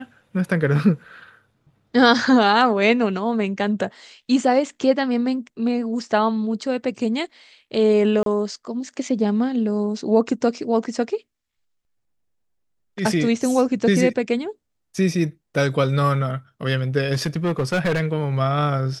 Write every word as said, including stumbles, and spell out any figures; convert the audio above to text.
No es tan caro. Ah, bueno, no, me encanta. Y sabes qué, también me, en- me gustaba mucho de pequeña. Eh, los, ¿cómo es que se llama? Los walkie-talkie, walkie-talkie. Sí, ¿Ah, sí, ¿Tuviste un sí, walkie-talkie de sí, pequeño? sí, sí, tal cual. No, no. Obviamente, ese tipo de cosas eran como más.